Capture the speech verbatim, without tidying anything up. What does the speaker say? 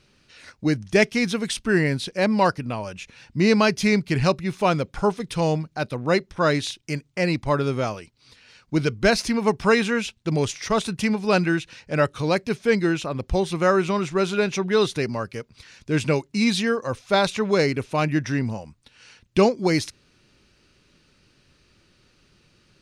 With decades of experience and market knowledge, me and my team can help you find the perfect home at the right price in any part of the Valley. With the best team of appraisers, the most trusted team of lenders, and our collective fingers on the pulse of Arizona's residential real estate market, there's no easier or faster way to find your dream home. Don't waste